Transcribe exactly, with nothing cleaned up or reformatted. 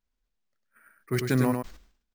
Durch den neuen